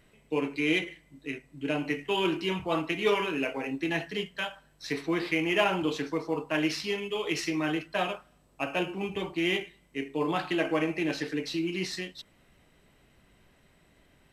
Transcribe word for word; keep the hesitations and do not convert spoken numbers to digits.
porque eh, durante todo el tiempo anterior de la cuarentena estricta se fue generando, se fue fortaleciendo ese malestar a tal punto que eh, por más que la cuarentena se flexibilice,